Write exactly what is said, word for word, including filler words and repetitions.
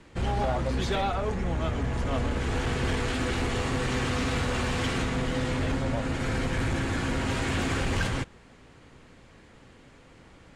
Ja, dan is daar ook nog aan overstaan.